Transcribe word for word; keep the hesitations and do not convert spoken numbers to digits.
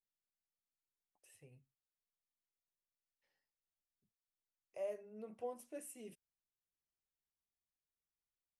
sim. É num ponto específico.